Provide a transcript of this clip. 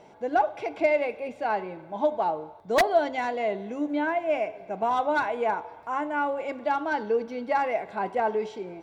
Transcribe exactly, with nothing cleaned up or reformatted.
The low kekere kesari, Mohobao, Dodo Nyale, Lumiae, the Baba, Ana, Imdama, Lujinjare, Kajalushi,